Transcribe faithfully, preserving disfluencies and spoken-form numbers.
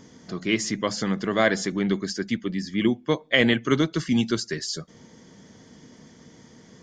che essi possono trovare seguendo questo tipo di sviluppo è nel prodotto finito stesso.